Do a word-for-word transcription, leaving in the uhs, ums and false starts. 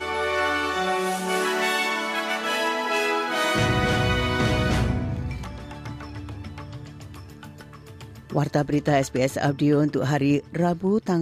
Warta berita S B S Audio untuk hari Rabu tanggal